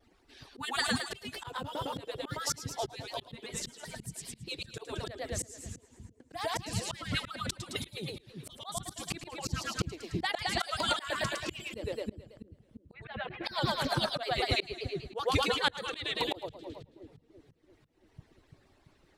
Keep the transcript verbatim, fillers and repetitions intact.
When I think about the mercies of God, the best friends in the wilderness, that is why they want to take me, for us to keep on shouting. That is why God has given them. We are not by walking out of the Lord.